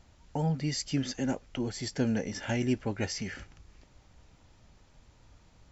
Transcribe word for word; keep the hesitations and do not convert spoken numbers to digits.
all these schemes add up to A system that is highly progressive